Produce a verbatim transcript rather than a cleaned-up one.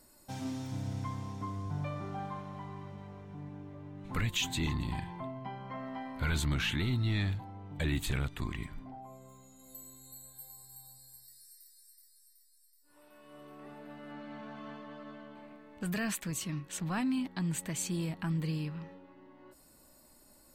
Прочтение. Размышления о литературе. Здравствуйте, с вами Анастасия Андреева.